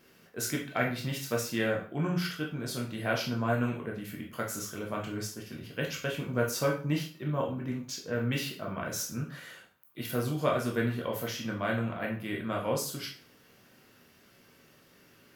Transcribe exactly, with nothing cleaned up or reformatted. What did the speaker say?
Es gibt eigentlich nichts, was hier unumstritten ist und die herrschende Meinung oder die für die Praxis relevante höchstrichterliche Rechtsprechung überzeugt nicht immer unbedingt äh, mich am meisten. Ich versuche also, wenn ich auf verschiedene Meinungen eingehe, immer rauszustellen.